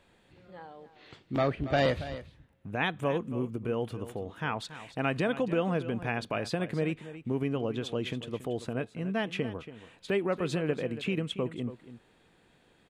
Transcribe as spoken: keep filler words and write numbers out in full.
No. Motion passed. That vote moved the bill to the full House. An identical bill has been passed by a Senate committee, moving the legislation to the full Senate in that chamber. State Representative Eddie Cheatham spoke in